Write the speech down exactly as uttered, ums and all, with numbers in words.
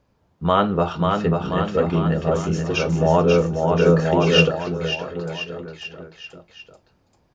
Mahnwachen finden etwa gegen rassistische Morde oder Kriege statt.